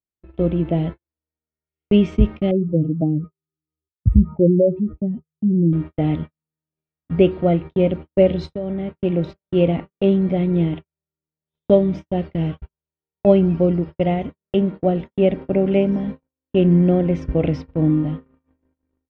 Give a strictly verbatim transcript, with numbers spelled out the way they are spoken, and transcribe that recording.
autoridad física y verbal, psicológica y mental de cualquier persona que los quiera engañar, sonsacar o involucrar en cualquier problema que no les corresponda.